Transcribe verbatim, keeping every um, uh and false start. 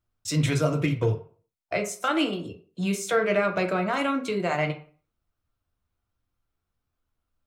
It's interest other people. It's funny. You started out by going, I don't do that anymore.